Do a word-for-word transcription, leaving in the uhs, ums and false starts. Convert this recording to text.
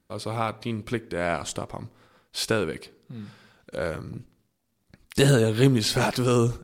og så har din pligt, det er at stoppe ham stadigvæk. Mm. Øhm, det havde jeg rimelig svært ved